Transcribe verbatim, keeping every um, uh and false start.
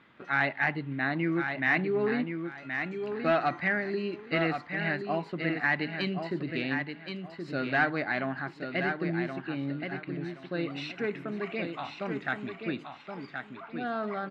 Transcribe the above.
I added manual, I manually, manually, manually, but apparently it is apparently it has also been added into the game, added into the so game. that way I don't have to so edit the music in. I can just play it straight from the game. Oh, don't attack me, please. Don't attack me, please.